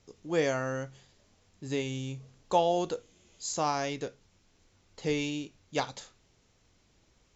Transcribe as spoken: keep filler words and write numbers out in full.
where the God side Teyat